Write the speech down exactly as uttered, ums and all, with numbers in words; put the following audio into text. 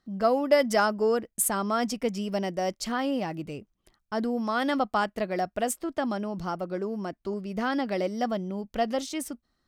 ಗೌಡ ಜಾಗೋರ್ ಸಾಮಾಜಿಕ ಜೀವನದ ಛಾಯೆಯಾಗಿದೆ, ಅದು ಮಾನವ ಪಾತ್ರಗಳ ಪ್ರಸ್ತುತ ಮನೋಭಾವಗಳು ಮತ್ತು ವಿಧಾನಗಳೆಲ್ಲವನ್ನೂ ಪ್ರದರ್ಶಿಸುತ್ತದೆ.